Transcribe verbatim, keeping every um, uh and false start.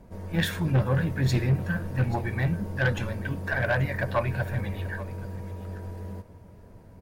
És fundadora i presidenta del Moviment de la Joventut Agrària Catòlica Femenina.